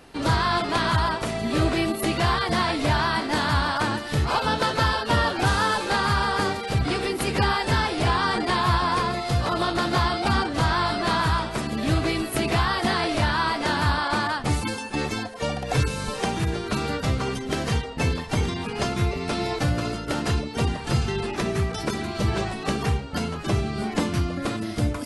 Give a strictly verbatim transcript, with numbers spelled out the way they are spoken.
Mama, любим цыгана Яна. О, мама, мама, мама, любим цыгана Яна. О, мама, мама, мама, любим цыгана Яна.